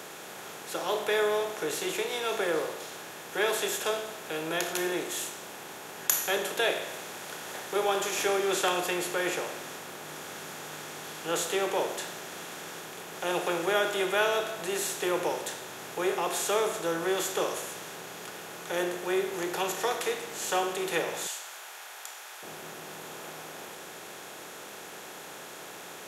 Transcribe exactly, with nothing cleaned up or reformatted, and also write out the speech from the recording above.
The out-barrel precision inner barrel, rail system, and mag release. And today, we want to show you something special, the steel bolt. And when we are developed this steel bolt, we observed the real stuff, and we reconstructed some details.